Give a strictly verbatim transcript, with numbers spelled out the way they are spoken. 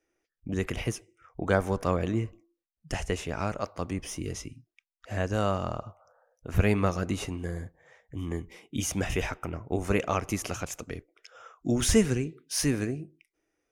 بذاك الحزب وقاع فوطاو عليه تحت شعار الطبيب السياسي. هذا فري ما غاديش ان ان يسمح في حقنا وفري ارتيست لاخاطش طبيب. وسيفري سيفري